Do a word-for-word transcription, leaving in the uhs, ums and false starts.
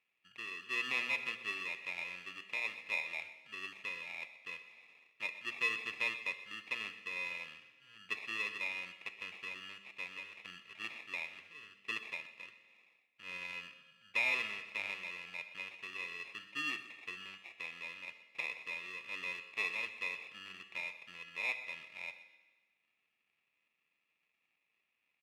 Det, det är många som säger att det här är en digital skala. Det vill säga att ja, det säger sig självt att vi kan inte besegra en potentiell motståndare som Ryssland till exempel. Däremot så handlar det om att man ska göra det för dyrt för motståndaren att ta Sverige eller påverka militärt med vapen att